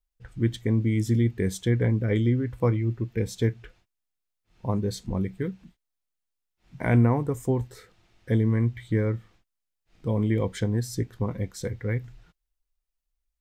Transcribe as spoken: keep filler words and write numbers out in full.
which can be easily tested, and I leave it for you to test it on this molecule. And now the fourth element here, the only option is sigma xz, right?